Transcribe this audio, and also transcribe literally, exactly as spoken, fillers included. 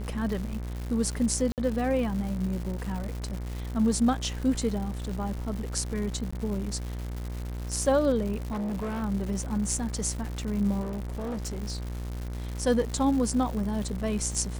academy, who was considered a very unamiable character, and was much hooted after by public-spirited boys, solely on the ground of his unsatisfactory moral qualities, so that Tom was not without a basis of